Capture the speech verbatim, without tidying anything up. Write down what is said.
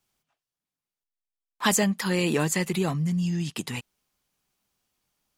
화장터에 여자들이 없는 이유이기도 해.